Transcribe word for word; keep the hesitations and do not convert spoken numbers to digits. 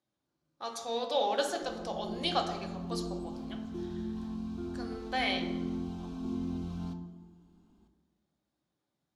아, 저도 어렸을 때부터 언니가 되게 갖고 싶었거든요. 근데